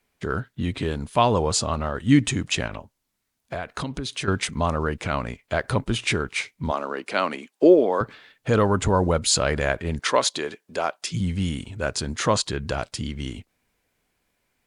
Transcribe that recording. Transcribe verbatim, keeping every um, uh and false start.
you can follow us on our YouTube channel at Compass Church Monterey County, at Compass Church Monterey County, or head over to our website at entrusted dot t v. That's entrusted dot t v.